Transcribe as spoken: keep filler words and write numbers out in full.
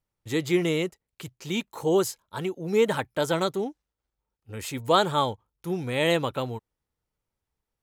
म्हजे जिणेंत कितली खोस आनी उमेद हाडटा जाणा तूं. नशीबवान हांव तूं मेळ्ळें म्हाका म्हूण.